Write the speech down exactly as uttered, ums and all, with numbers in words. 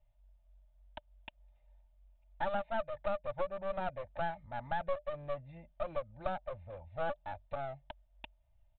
Alafa ɖeka teƒe ɖoɖo na ɖeka mama ɖe ene dzi ele bla eve vɔ atɔ̃.